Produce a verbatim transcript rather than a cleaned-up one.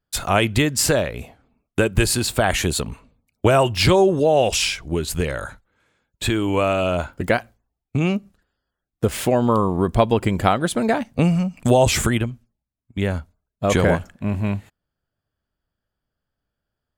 I did say that this is fascism. Well, Joe Walsh was there to... Uh, the guy? Hmm? The former Republican congressman guy? Mm-hmm. Walsh Freedom. Yeah. Okay. Joe. Mm-hmm.